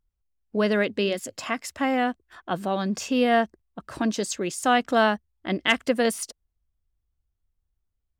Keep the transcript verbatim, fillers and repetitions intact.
whether it be as a taxpayer, a volunteer, a conscious recycler, an activist.